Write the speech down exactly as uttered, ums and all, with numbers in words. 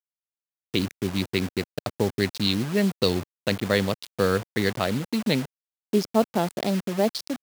page if you think it's appropriate to use. And so thank you very much for, for your time this evening. These podcasts are aimed for registered